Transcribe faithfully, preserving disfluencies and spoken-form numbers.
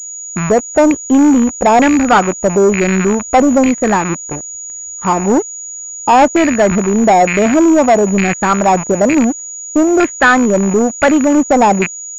ಡೆಕ್ಕನ್ ಇಲ್ಲಿ ಪ್ರಾರಂಭವಾಗುತ್ತದೆ ಎಂದು ಪರಿಗಣಿಸಲಾಗಿತ್ತು ಹಾಗೂ ಆಸಿರ್ಗಢದಿಂದ ದೆಹಲಿಯವರೆಗಿನ ಸಾಮ್ರಾಜ್ಯವನ್ನು ಹಿಂದೂಸ್ತಾನ್ ಎಂದು ಪರಿಗಣಿಸಲಾಗಿತ್ತು.